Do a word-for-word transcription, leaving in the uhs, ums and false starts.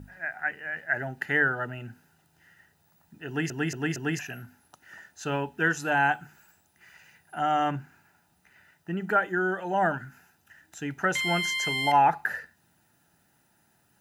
I, I, I don't care. I mean, at least, at least, at least, at least. So there's that. Um, then you've got your alarm. So you press once to lock.